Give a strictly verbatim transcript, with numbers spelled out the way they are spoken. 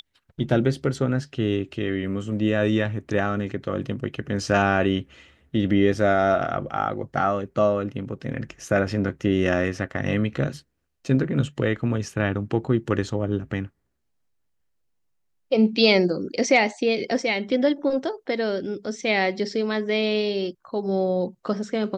Y tal vez personas que, que vivimos un día a día ajetreado en el que todo el tiempo hay que pensar y, y vives a- a- agotado de todo el tiempo tener que estar haciendo actividades académicas, siento que nos puede como distraer un poco y por eso vale la pena. Entiendo, o sea, sí, o sea, entiendo el punto, pero, mm, o sea, yo soy más de como cosas que me